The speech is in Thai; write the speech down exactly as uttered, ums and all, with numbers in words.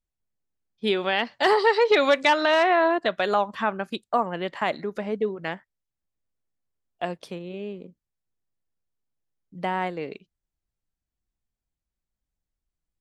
หิวไหมหิวเหมือนกันเลยอะเดี๋ยวไปลองทำน้ำพริกอ่องแล้วเดี๋ยวถ่ายรูปไปให้ดูนะโอเคได้เลย